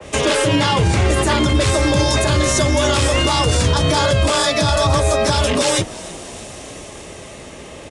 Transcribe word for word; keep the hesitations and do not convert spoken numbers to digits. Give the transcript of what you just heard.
Stressing out, it's time to make a move, time to show what I'm about. I gotta grind, gotta hustle, gotta go.